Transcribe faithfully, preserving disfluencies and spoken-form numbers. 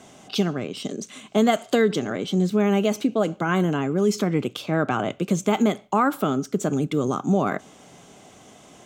generations. And that third generation is where, I guess, people like Brian and I really started to care about it, because that meant our phones could suddenly do a lot more.